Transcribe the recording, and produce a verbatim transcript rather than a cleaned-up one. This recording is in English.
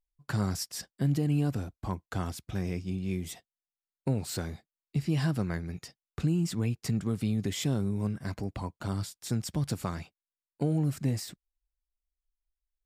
podcasts and any other podcast player you use. Also, if you have a moment, please rate and review the show on Apple Podcasts and Spotify. All of this